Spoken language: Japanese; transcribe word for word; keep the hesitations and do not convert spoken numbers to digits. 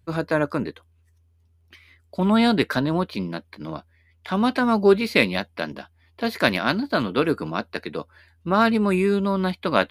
働くんだと。この世で金持ちになったのは、たまたまご時世にあったんだ。確かにあなたの努力もあったけど、周りも有能な人が